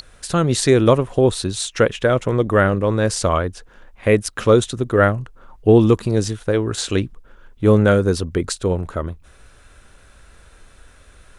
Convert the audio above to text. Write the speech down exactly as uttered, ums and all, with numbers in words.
This time you see a lot of horses stretched out on the ground on their sides, heads close to the ground, all looking as if they were asleep. You'll know there's a big storm coming.